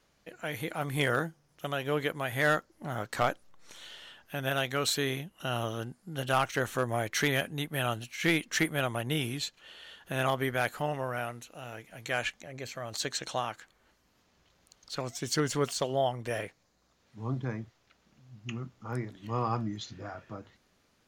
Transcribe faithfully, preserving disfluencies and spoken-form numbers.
I, I'm here. Then I go get my hair uh, cut. And then I go see uh, the, the doctor for my treatment on the treat, treatment on my knees. And then I'll be back home around, uh, I guess, I guess around six o'clock. So it's, it's, it's, it's a long day. Long day. I, well, I'm used to that, but